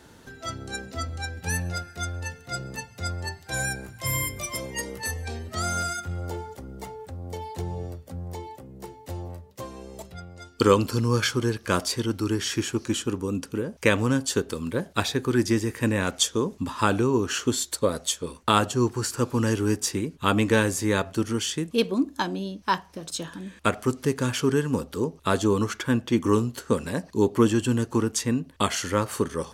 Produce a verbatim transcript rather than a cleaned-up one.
রংধনু আসরের কাছের ও দূরের শিশু কিশোর বন্ধুরা কেমন আছো তোমরা? আশা করি যে যেখানে আছো ভালো ও সুস্থ আছো। আজও উপস্থাপনায় রয়েছি আমি গাজী আব্দুর রশিদ এবং আমি আক্তার জাহান। আর প্রত্যেক আসরের মতো আজও অনুষ্ঠানটি গ্রন্থনা ও প্রযোজনা করেছেন আশরাফুর রহমান।